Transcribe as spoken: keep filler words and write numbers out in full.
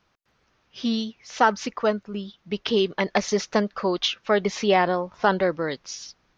He subsequently became an assistant coach for the Seattle Thunderbirds.